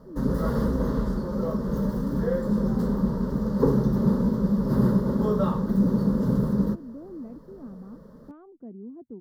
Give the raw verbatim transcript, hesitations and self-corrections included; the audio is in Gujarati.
દો લડકી આમાં કામ કર્યું હતું.